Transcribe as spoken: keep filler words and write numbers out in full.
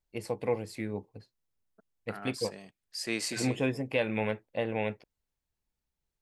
es otro residuo, pues. ¿Me Ah, explico? sí. Sí, sí, Entonces sí. muchos dicen que al momento, el momento